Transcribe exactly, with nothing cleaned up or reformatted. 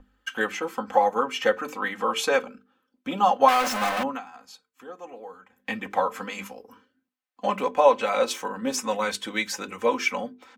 Scripture from Proverbs chapter three, verse seven. Be not wise in thine own eyes, fear the Lord, and depart from evil. I want to apologize for missing the last two weeks of the devotional.